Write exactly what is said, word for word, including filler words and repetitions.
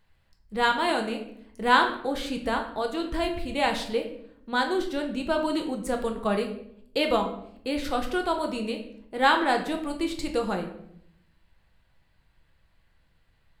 রামায়ণে, রাম ও সীতা অযোধ্যায় ফিরে আসলে মানুষজন দীপাবলি উদযাপন করে এবং এর ষষ্ঠতম দিনে রামরাজ্য প্রতিষ্ঠিত হয়।